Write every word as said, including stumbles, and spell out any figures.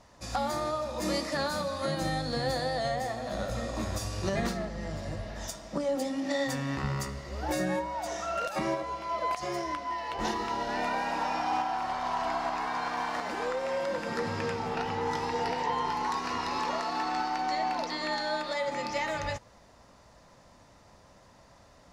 Oh, because we're in love, love, we're in love.